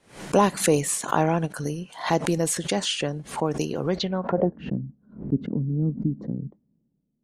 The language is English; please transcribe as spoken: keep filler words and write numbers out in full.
Blackface, ironically, had been a suggestion for the original production, which O'Neill vetoed.